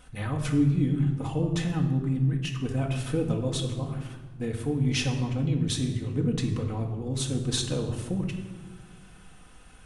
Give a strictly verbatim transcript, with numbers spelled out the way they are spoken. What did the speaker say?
Now through you the whole town will be enriched without further loss of life. Therefore you shall not only receive your liberty, but I will also bestow a fortune